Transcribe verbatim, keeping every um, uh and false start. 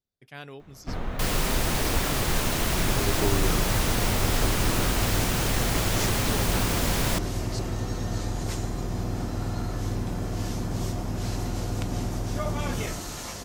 The can opens this way.